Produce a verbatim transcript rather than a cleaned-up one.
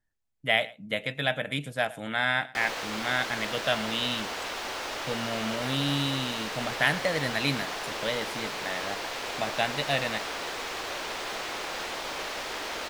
ya, ya que te la perdiste, o sea, fue una, a- una anécdota muy, como muy, con bastante adrenalina, se puede decir, la verdad, bastante adrenalina.